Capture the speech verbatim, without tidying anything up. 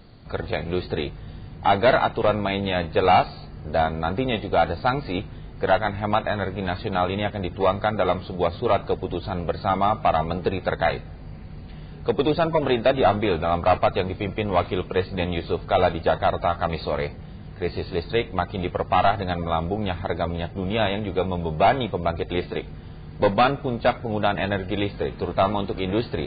kerja industri. Agar aturan mainnya jelas dan nantinya juga ada sanksi, Gerakan Hemat Energi Nasional ini akan dituangkan dalam sebuah surat keputusan bersama para menteri terkait. Keputusan pemerintah diambil dalam rapat yang dipimpin Wakil Presiden Yusuf Kala di Jakarta Kamis sore. Krisis listrik makin diperparah dengan melambungnya harga minyak dunia yang juga membebani pembangkit listrik. Beban puncak penggunaan energi listrik, terutama untuk industri,